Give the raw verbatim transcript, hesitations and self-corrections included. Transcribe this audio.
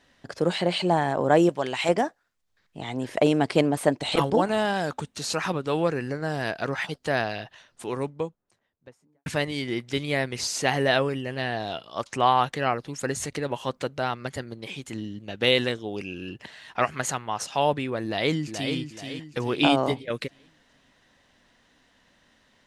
انك تروح رحلة قريب ولا حاجة؟ يعني في اي مكان مثلا هو تحبه؟ انا كنت الصراحه بدور ان انا اروح حته في اوروبا، بس انت عارفه يعني الدنيا مش سهله قوي ان انا اطلعها كده على طول، فلسه كده بخطط بقى عامه من ناحيه المبالغ وال اروح مثلا مع اصحابي ولا عيلتي، وايه اه. الدنيا وكده.